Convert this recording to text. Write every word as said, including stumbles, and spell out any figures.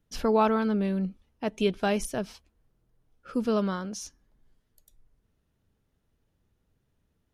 for water on the moon at the advice of Heuvelmans.